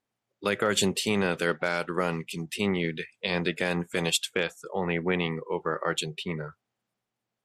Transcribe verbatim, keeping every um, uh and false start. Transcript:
Like Argentina, their bad run continued and again finished fifth, only winning over Argentina.